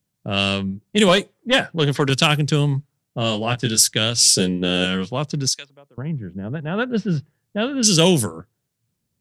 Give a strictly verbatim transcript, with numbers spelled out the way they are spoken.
Um, anyway, yeah, looking forward to talking to him. Uh, a lot to discuss, and uh, there's a lot to discuss about the Rangers now that now that this is now that this is over.